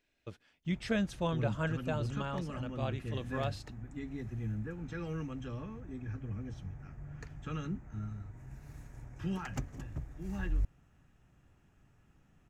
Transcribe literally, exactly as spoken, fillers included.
You transformed one hundred thousand miles on a body full of rust. 얘기해 드리는데 그럼 제가 오늘 먼저 얘기를 하도록 하겠습니다. 저는 어, 부활, 부활